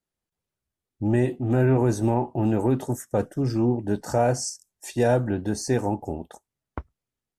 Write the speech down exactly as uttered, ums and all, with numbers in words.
Mais malheureusement on ne retrouve pas toujours de traces fiables de ces rencontres.